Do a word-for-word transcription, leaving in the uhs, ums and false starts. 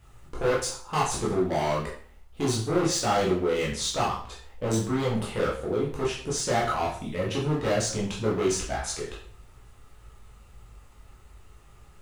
Port's hospital log. His voice died away and stopped as Brian carefully pushed the stack off the edge of the desk into the wastebasket.